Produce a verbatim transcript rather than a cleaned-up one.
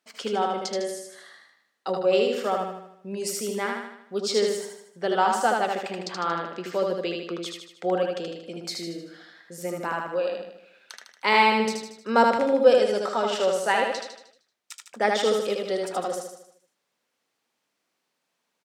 kilometers away from Musina, which is the last South African town before the Beitbridge border gate into Zimbabwe. And Mapungubwe is a cultural site that shows evidence of a